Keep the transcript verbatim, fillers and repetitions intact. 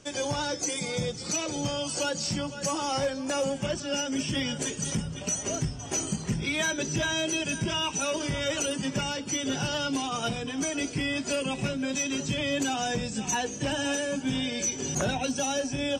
دلوقتي تخلصت شباينا وبس امشي يا متى نرتاح ويرد ذاك الامان من كثر حمل الجنايز حتى بي اعزازي